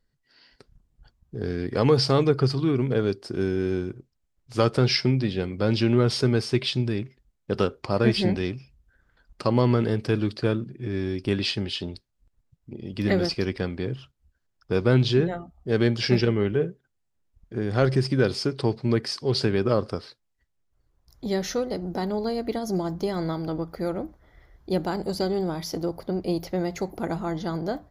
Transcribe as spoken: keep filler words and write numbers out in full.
Ee, ama sana da katılıyorum. Evet. E, zaten şunu diyeceğim. Bence üniversite meslek için değil. Ya da para Hı için hı. değil. Tamamen entelektüel e, gelişim için e, gidilmesi Evet. gereken bir yer. Ve bence, Ya. ya benim Hı. düşüncem öyle. E, herkes giderse toplumdaki o seviyede artar. Ya şöyle ben olaya biraz maddi anlamda bakıyorum. Ya ben özel üniversitede okudum. Eğitimime çok para harcandı.